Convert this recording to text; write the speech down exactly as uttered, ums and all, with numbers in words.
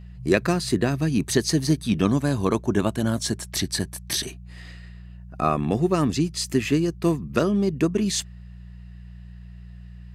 jaká si dávají předsevzetí do nového roku devatenáct set třicet tři. A mohu vám říct, že je to velmi dobrý způsob.